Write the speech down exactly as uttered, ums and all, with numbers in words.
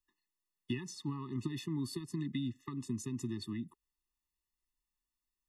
Yes, well, inflation will certainly be front and centre this week.